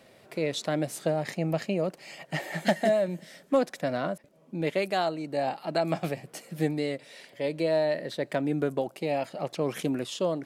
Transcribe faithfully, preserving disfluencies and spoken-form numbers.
כשתיים עשרה אחים ואחיות, מאוד קטנה. מרגע הלידה עד המוות, ומרגע שקמים בבוקר עד שהולכים לישון,